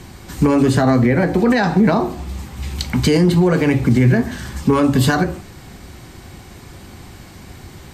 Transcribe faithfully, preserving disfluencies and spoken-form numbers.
නුවන් තුෂාර වගේ නේද? එතකොට යා කියනවා චේන්ජ් බෝලර් කෙනෙක් විදිහට නුවන් තුෂාර